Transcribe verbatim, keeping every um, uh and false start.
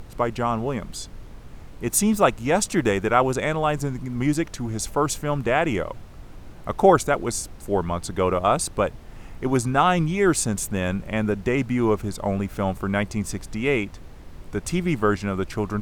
It's by John Williams. It seems like yesterday that I was analyzing the music to his first film, Daddy-O. Of course, that was four months ago to us, but it was nine years since then and the debut of his only film for nineteen sixty-eight, the T V version of the children's